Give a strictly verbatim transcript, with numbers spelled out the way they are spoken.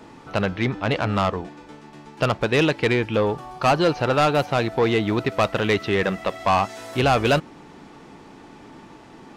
తన డ్రీమ్ అని అన్నారు. తన పదేళ్ల కెరీర్లో కాజల్ సరదాగా సాగిపోయే యువతి పాత్రలే చేయడం తప్ప ఇలా విలన్